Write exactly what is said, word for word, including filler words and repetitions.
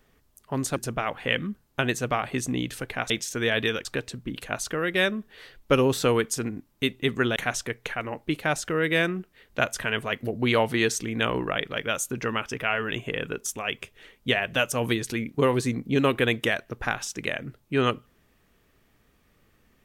on something about him, and it's about his need for Casca. It's to the idea that Casca to be Casca again, but also it's an it it relates Casca cannot be Casca again. That's kind of like what we obviously know, right? Like that's the dramatic irony here. That's like, yeah, that's obviously we're obviously you're not going to get the past again. You're not.